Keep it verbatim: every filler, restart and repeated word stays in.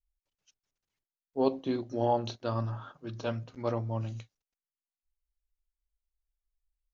What do you want done with them tomorrow morning?